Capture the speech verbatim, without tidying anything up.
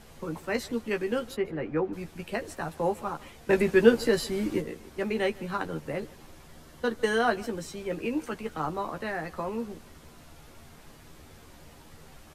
på en frist. Nu bliver vi nødt til, eller jo, vi, vi kan starte forfra, men vi bliver nødt til at sige, øh, jeg mener ikke, vi har noget valg. Så er det bedre ligesom at sige, jamen inden for de rammer, og der er kongehuset